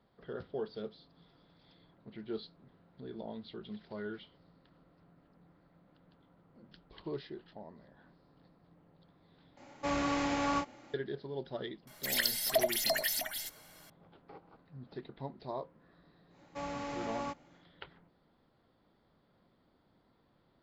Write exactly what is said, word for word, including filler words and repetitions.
a pair of forceps, which are just really long surgeon's pliers. Push it on there. It, it's a little tight. Don't worry, it'll loosen up. Take your pump top. Put it on.